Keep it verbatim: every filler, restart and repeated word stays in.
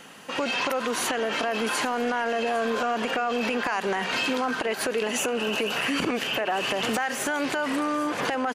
Cu produsele tradiționale, adică din carne. Numai prețurile sunt un pic piperate, dar sunt pe măsură.